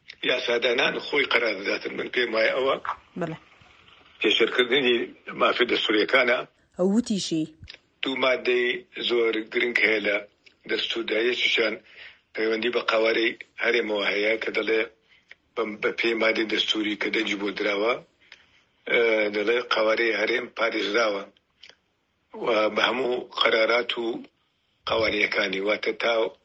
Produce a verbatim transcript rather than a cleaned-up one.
یا سادانان خۆی قەراردادن من پێم وایە ئەوە پێشێرکردنی مافی دەستوریەکانە ئەو وتیشی دوو مادەی زۆر گرنگ هەیە لە دەستوردایەکیشان پەیوەندی بە قاوارەی هەرێمەوە هەیە کە دەڵێ بە پێی مادەی دەستوری کە دەنجی بۆ دراوە دەڵێ قاوارەی هەرێم پارێزراوە و بە هەموو قەرارات و قوانینەکانی واتە تا